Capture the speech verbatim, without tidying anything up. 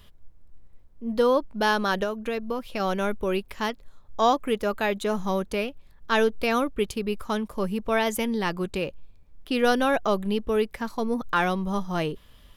Dope বা মাদক দ্ৰব্য সেৱনৰ পৰীক্ষাত অকৃতকাৰ্য হওঁতে আৰু তেওঁৰ পৃথিৱীখন খহি পৰা যেন লাগোতে কিৰণৰ অগ্নিপৰীক্ষাসমূহ আৰম্ভ হয়।